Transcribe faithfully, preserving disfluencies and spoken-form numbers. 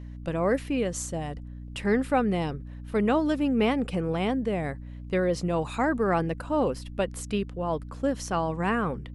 But Orpheus said, "Turn from them, for no living man can land there. There is no harbor on the coast, but steep-walled cliffs all round."